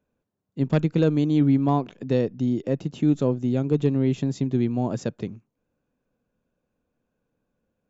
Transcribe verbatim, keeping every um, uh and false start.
in particular many remarked that the attitudes of the younger generation seem to be more accepting